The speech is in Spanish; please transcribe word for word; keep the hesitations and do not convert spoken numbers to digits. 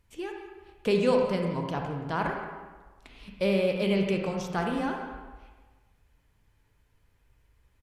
que yo tengo que apuntar, eh, en el que constaría